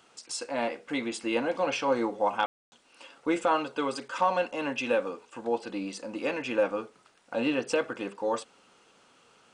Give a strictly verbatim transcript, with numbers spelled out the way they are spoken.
uh, previously, and I'm going to show you what happened. We found that there was a common energy level for both of these, and the energy level, I did it separately of course,